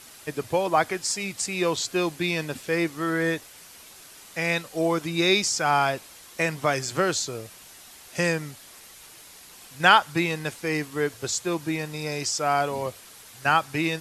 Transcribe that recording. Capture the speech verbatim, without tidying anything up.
At the poll, I could see T O still being the favorite and or the A side and vice versa. Him not being the favorite but still being the A side, or not being